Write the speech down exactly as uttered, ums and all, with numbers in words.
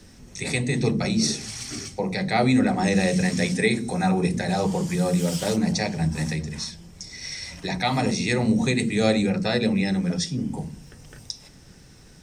de gente de todo el país, porque acá vino la madera de treinta y tres con árboles talados por privado de libertad de una chacra en treinta y tres. Las camas las hicieron mujeres privadas de libertad de la unidad número cinco.